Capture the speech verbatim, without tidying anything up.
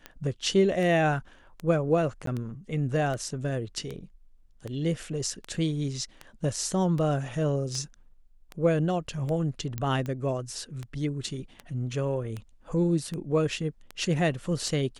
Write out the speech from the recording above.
The chill air were welcome in their severity. The leafless trees, the sombre hills, were not haunted by the gods of beauty and joy, whose worship she had forsaken